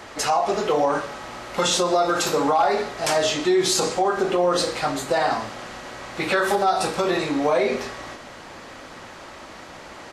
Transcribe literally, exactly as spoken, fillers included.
Top of the door, push the lever to the right, and as you do, support the door as it comes down. Be careful not to put any weight